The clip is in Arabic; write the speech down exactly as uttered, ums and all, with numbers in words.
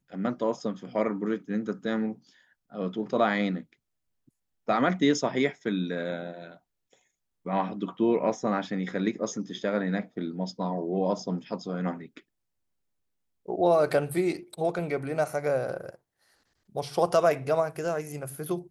اما انت اصلا في حوار البروجكت اللي انت بتعمله او تقول طلع عينك، انت عملت ايه صحيح في ال- مع الدكتور اصلا عشان يخليك اصلا تشتغل هناك في المصنع وهو اصلا مش حاطط عينه عليك؟ هو كان في هو كان جايب لنا حاجة، مشروع تبع الجامعة كده عايز ينفذه.